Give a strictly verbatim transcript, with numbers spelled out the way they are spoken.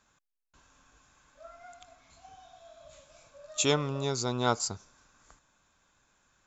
чем мне заняться